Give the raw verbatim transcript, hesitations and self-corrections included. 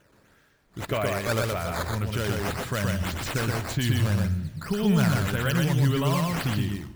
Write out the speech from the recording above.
This guy, Eliphaz, one of Job's friends, says to him, "Call now, is there anyone who will answer you?"